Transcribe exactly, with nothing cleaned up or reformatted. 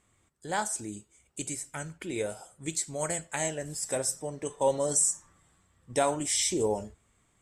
Lastly, it is unclear which modern islands correspond to Homer's Doulichion.